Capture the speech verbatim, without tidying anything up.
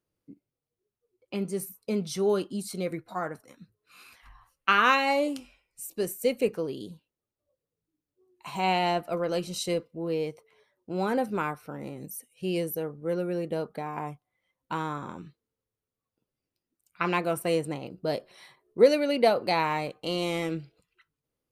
and just enjoy each and every part of them. I specifically have a relationship with one of my friends. He is a really, really dope guy. Um, I'm not going to say his name, but really, really dope guy. And